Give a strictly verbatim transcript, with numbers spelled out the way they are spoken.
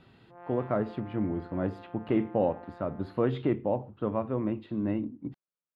colocar esse tipo de música, mas tipo K-pop, sabe? Os fãs de K-pop provavelmente nem